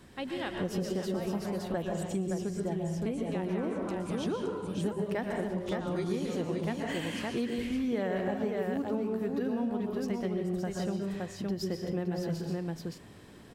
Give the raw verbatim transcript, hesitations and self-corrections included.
L'association France-Palestine Solidarité, bonjour, zéro quatre, quatre, oui, zéro quatre. Et puis euh, avec vous, donc deux membres du conseil d'administration de cette même association.